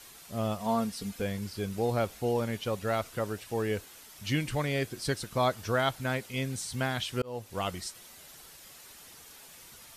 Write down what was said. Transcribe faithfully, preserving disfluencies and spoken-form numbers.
uh, on some things, and we'll have full N H L draft coverage for you. June twenty-eighth at six o'clock, draft night in Smashville. Robbie.